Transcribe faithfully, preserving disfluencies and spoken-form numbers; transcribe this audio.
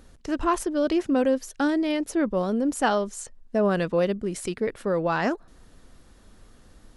to the possibility of motives unanswerable in themselves, though unavoidably secret for a while?